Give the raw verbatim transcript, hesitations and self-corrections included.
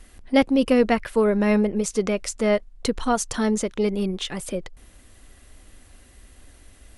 "Let me go back for a moment, Mister Dexter, to past times at Gleninch," I said.